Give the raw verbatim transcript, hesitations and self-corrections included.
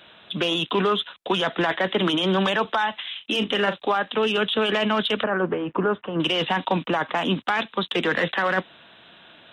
vehículos cuya placa termine en número par y entre las cuatro y ocho de la noche para los vehículos que ingresan con placa impar. Posterior a esta hora